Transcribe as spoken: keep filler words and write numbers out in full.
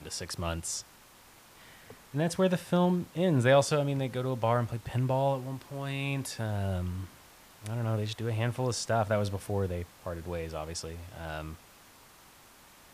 to six months. And that's where the film ends. They also, I mean, they go to a bar and play pinball at one point. Um, I don't know. They just do a handful of stuff. That was before they parted ways, obviously. Um,